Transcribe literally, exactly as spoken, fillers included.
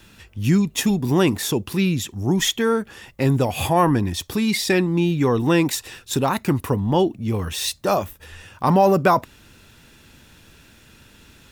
YouTube links. So please, Rooster and the Harmonist, please send me your links so that I can promote your stuff. I'm all about